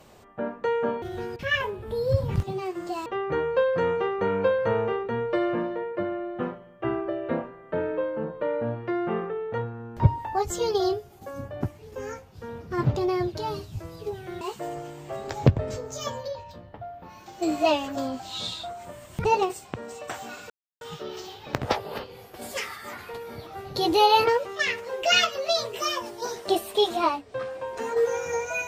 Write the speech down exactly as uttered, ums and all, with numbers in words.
What's your name? आपका नाम क्या है? Zernish. किधर है हम? घर में, घर में. किसके घर?